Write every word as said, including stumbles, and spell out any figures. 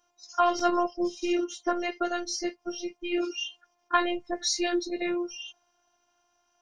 Els hemocultius també poden ser positius en infeccions greus.